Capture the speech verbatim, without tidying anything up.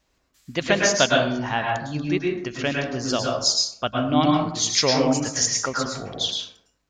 Different studies have yielded different results, but none with strong statistical support.